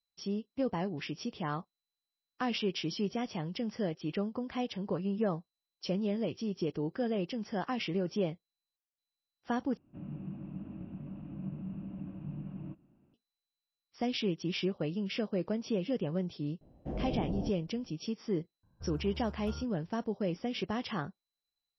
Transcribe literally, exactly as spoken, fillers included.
及六百五十七条。二是持续加强政策集中公开成果运用，全年累计解读各类政策二十六件，发布。三是及时回应社会关切热点问题，开展意见征集七次，组织召开新闻发布会三十八场。